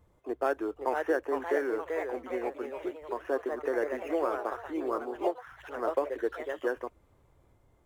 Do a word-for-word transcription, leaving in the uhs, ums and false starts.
n'est pas de penser à telle ou telle combinaison politique, penser à telle ou telle adhésion à un parti ou à un mouvement. Ce qui m'importe, c'est d'être efficace dans